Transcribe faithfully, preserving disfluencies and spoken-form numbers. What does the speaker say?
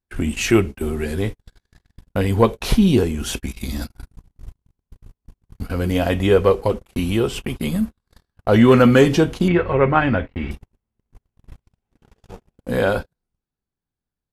which we should do already. I mean, what key are you speaking in? You have any idea about what key you're speaking in? Are you in a major key or a minor key? Yeah.